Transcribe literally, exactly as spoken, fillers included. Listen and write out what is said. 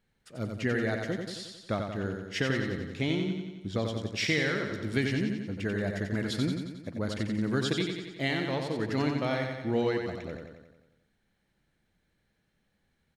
of Geriatrics, Doctor Sherry Lynn Kane, who's also the chair of the Division of Geriatric Medicine at Western University, and also we're joined by Roy Butler.